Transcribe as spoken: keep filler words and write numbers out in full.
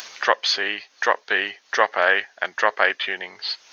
drop C, drop B, drop A, and drop A tunings.